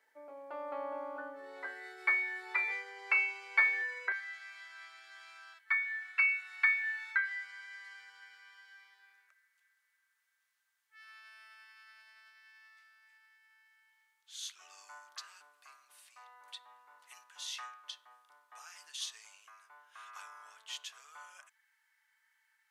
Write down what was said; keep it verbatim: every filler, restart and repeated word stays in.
Slow tapping feet in pursuit by the Seine, I watched her.